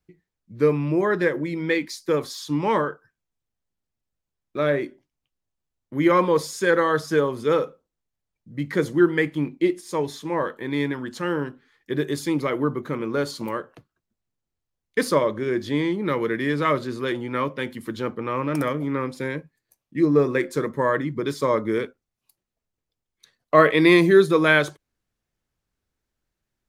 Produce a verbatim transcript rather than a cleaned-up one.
the more that we make stuff smart, like we almost set ourselves up because we're making it so smart. And then in return, it, it seems like we're becoming less smart. It's all good, Jen. You know what it is. I was just letting you know. Thank you for jumping on. I know, you know what I'm saying? You're a little late to the party, but it's all good. All right, and then here's the last